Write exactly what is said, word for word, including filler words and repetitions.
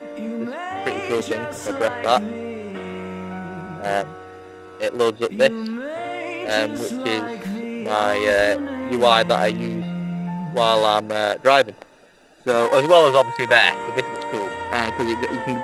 pretty cool thing to address that. Um, it loads up this, um, which is my uh, U I that I use while I'm uh, driving. So, as well as obviously there, so this is cool, because uh, you can